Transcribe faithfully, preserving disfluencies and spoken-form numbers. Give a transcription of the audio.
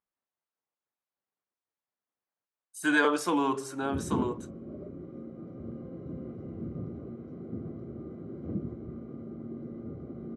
Cinema absoluto, cinema absoluto.